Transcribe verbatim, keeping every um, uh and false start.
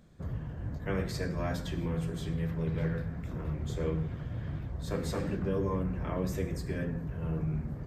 kind of like you said, the last two months were significantly better. Um, so some, something to build on. I always think it's good. Um,